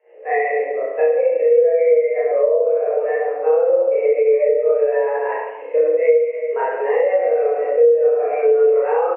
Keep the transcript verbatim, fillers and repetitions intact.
Tan importante yo digo que se aprobó por la Comuna de San Pablo, que tiene que ver con la adquisición de maquinaria para la manutención de los caminos no enrolados.